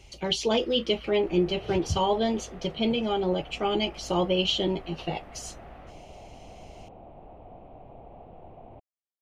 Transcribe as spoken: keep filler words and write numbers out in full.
are slightly different in different solvents depending on electronic solvation effects.